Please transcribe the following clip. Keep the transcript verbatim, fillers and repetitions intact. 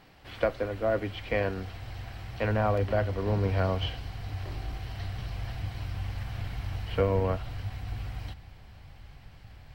Stuffed in a garbage can in an alley back of a rooming house. So, uh,